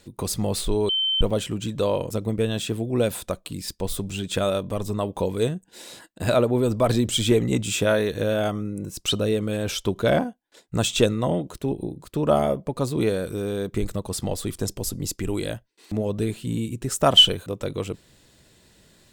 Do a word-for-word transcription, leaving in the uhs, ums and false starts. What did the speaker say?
kosmosu, prowadzić ludzi do zagłębiania się w ogóle w taki sposób życia bardzo naukowy, ale mówiąc bardziej przyziemnie, dzisiaj e, sprzedajemy sztukę naścienną, któ- która pokazuje e, piękno kosmosu i w ten sposób inspiruje młodych i, i tych starszych do tego, żeby